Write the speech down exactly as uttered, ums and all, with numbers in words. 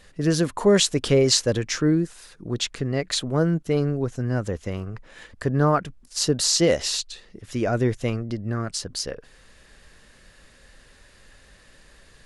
It is of course the case that a truth which connects one thing with another thing could not subsist if the other thing did not subsist.